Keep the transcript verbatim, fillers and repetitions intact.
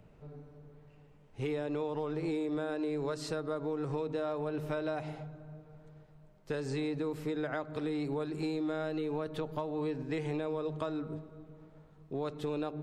هي نور الإيمان وسبب الهدى والفلاح، تزيد في العقل والإيمان وتقوي الذهن والقلب وتنقي